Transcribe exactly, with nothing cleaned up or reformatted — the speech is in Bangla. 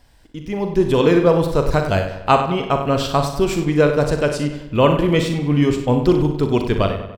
ইতিমধ্যে জলের ব্যবস্থা থাকায় আপনি আপনার স্বাস্থ্য সুবিধার কাছাকাছি লন্ড্রি মেশিনগুলিও অন্তর্ভুক্ত করতে পারেন।